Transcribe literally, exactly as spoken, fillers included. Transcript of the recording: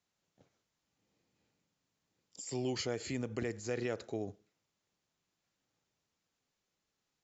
слушай афина блядь зарядку